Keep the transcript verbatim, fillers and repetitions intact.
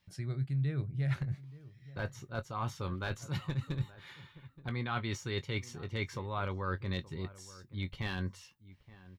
see what we can do. Yeah. That's that's awesome. That's I mean, obviously it takes it takes a lot of work, and it's it's you can't